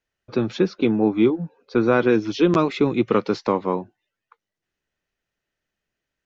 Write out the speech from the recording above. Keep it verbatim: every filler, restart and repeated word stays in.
"O tym wszystkim mówił, Cezary zżymał się i protestował."